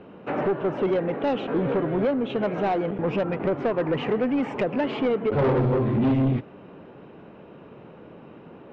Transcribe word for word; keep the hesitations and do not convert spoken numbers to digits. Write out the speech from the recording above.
Współpracujemy też, informujemy się nawzajem, możemy pracować dla środowiska, dla siebie.